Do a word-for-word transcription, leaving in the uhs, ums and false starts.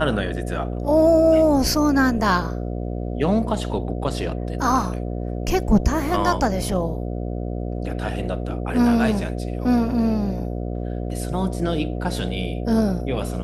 あるのよ実は。おー、そうなんだ。よんかしょかごかしょやってんだ。ああ、結構大変だったでしょう。いや大変だった。あれ長いじゃん、治療。うんうん。でそのうちのいっかしょに、うん、要はその